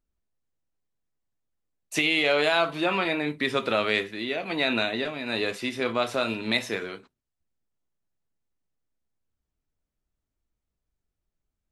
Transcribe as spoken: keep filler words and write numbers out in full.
Sí, ya, pues ya mañana empiezo otra vez. Y ya mañana, ya mañana, y así se pasan meses, güey.